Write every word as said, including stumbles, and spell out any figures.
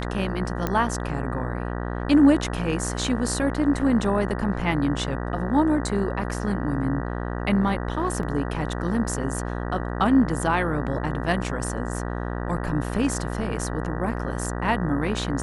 came into the last category, in which case she was certain to enjoy the companionship of one or two excellent women and might possibly catch glimpses of undesirable adventuresses or come face to face with reckless, admiration